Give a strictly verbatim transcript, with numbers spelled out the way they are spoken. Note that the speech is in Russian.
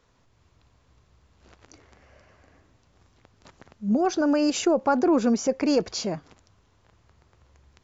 Можно мы еще подружимся крепче?